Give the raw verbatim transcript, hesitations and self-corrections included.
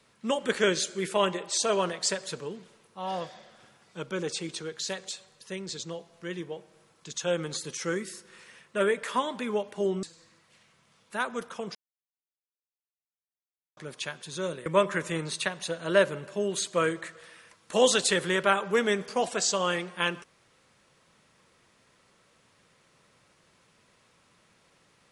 Not because we find it so unacceptable. Our ability to accept things is not really what determines the truth. No, it can't be what Paul... That would contradict a couple of chapters earlier. In First Corinthians chapter eleven, Paul spoke positively about women prophesying and